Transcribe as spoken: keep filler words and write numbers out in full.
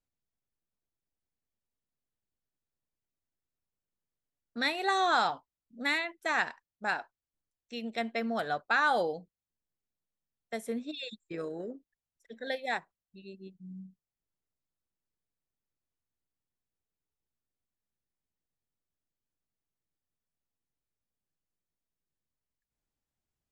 ไม่หรอกน่าจะแบบกินกันไปหมดแล้วเป้าแต่ฉันหิวฉันก็เลยอยากกิน